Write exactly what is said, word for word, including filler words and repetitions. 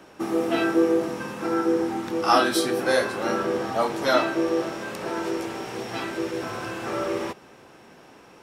All this shit facts, man. No cap.